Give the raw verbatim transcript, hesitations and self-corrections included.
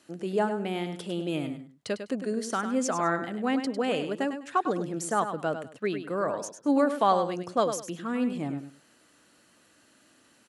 The young man came in, took the goose on his arm, and went away without troubling himself about the three girls who were following close behind him.